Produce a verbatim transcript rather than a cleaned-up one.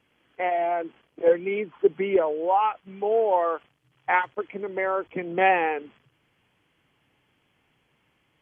and there needs to be a lot more African-American men